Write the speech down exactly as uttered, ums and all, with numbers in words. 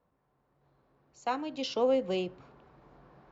самый дешевый вейп